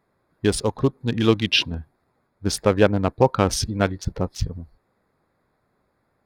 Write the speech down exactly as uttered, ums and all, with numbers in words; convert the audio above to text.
"Jest okrutny i logiczny, wystawiany na pokaz i na licytację."